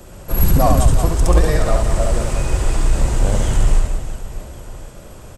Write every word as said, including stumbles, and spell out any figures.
No, no, put, put it in.